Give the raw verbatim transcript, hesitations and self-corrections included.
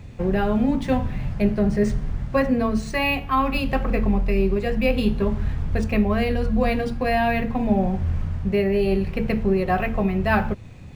ha durado mucho, entonces pues no sé ahorita, porque como te digo ya es viejito, pues qué modelos buenos puede haber como de Dell que te pudiera recomendar.